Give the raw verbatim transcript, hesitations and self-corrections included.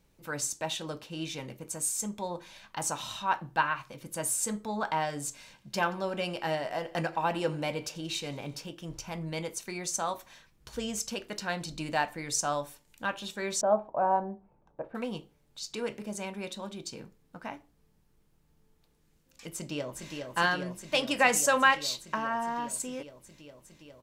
for a special occasion, if it's as simple as a hot bath, if it's as simple as downloading a, a, an audio meditation and taking ten minutes for yourself, please take the time to do that for yourself. Not just for yourself, um, but for me. Just do it because Andrea told you to, okay? It's a deal. It's a deal. It's a deal. It's a deal. Thank you guys so much. Uh, see you.